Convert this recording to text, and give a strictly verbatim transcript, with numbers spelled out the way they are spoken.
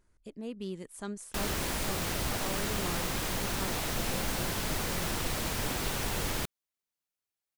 It may be that some slight components are already marred.